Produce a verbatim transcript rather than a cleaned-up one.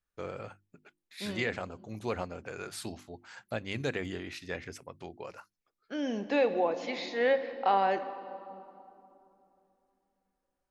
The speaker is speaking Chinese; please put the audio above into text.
呃职业上的、工作上的的束缚。那您的这个业余时间是怎么度过的？嗯，对，我其实呃